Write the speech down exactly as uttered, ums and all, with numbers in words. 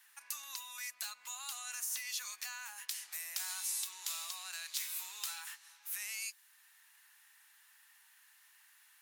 Bora se jogar, é a sua hora de voar, vem.